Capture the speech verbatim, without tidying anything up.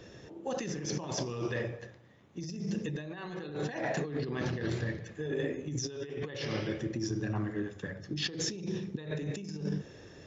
What is responsible for that? Is it a dynamical effect or a geometrical effect? Uh, it's very questionable that it is a dynamical effect. We shall see that it is